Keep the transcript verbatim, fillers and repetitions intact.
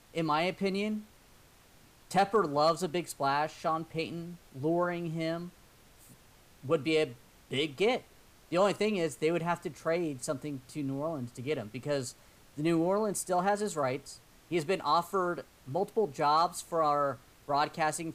in my opinion, Tepper loves a big splash. Sean Payton luring him would be a big get. The only thing is they would have to trade something to New Orleans to get him because the New Orleans still has his rights. He has been offered multiple jobs for our broadcasting